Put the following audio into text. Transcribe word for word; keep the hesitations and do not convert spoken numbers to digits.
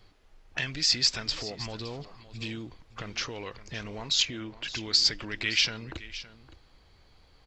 M V C stands for Model View Controller, and wants you to do a segregation